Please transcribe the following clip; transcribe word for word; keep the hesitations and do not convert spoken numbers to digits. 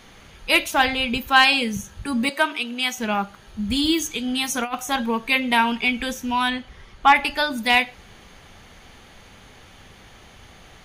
It solidifies to become igneous rock. These igneous rocks are broken down into small particles that